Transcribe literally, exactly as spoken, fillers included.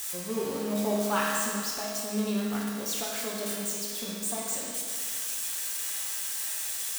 the rule in the whole class in respect to many remarkable structural differences between the sexes.